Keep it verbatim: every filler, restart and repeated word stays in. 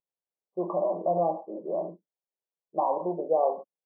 就可能那段时间脑子比较